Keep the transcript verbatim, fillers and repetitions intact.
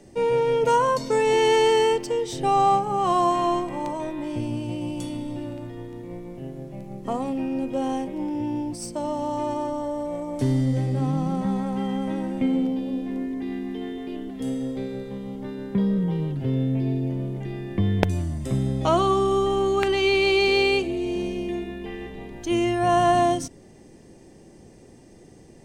The British Army on the banks of the Nile, oh Willie, dearest.